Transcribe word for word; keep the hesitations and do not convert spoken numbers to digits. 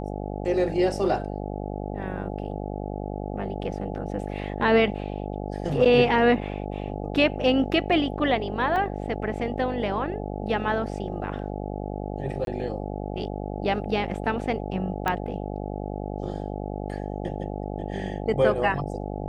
energía solar. Ah, ok. Vale, que eso entonces. A ver, eh, a ver, ¿qué, ¿en qué película animada se presenta un león llamado Simba? El Rey León. Sí, ya, ya estamos en empate. Te bueno, toca.